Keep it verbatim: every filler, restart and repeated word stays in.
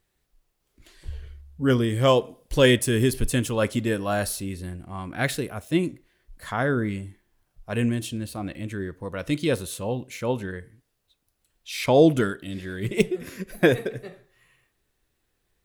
really help play to his potential like he did last season. Um, actually, I think Kyrie, I didn't mention this on the injury report, but I think he has a sol- shoulder shoulder injury.